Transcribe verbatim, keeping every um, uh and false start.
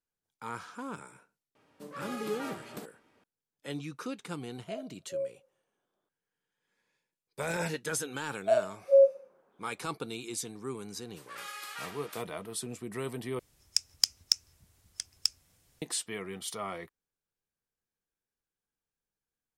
Aha. I'm the owner here, and you could come in handy to me. But it doesn't matter now. My company is in ruins anyway. I worked that out as soon as we drove into your experienced eye.